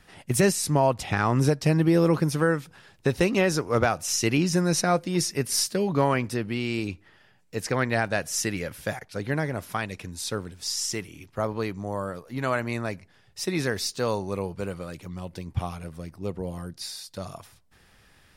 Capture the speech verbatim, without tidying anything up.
It says small towns that tend to be a little conservative. The thing is about cities in the Southeast, it's still going to be, it's going to have that city effect. Like, you're not going to find a conservative city. Probably more, you know what I mean? Like, cities are still a little bit of a, like a melting pot of like liberal arts stuff.